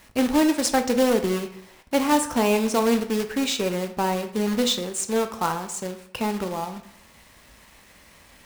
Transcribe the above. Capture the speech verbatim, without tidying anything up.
In point of respectability, it has claims only to be appreciated by the ambitious middle class of Camberwell.